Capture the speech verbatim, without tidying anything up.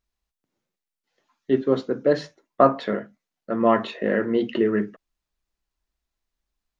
"It was the best butter," the March Hare meekly replied.